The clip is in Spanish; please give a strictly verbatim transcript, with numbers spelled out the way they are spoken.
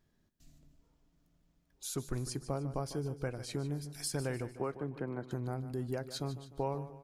Su principal base de operaciones es el Aeropuerto Internacional de Jackson Port